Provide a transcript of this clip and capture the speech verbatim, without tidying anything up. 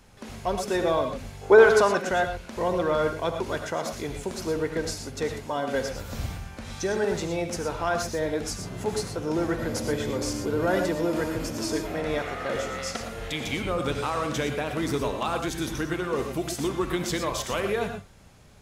I'm Steve Owen. Whether it's on the track or on the road, I put my trust in Fuchs Lubricants to protect my investment. German engineered to the highest standards, Fuchs are the lubricant specialists with a range of lubricants to suit many applications. Did you know that R and J Batteries are the largest distributor of Fuchs lubricants in Australia?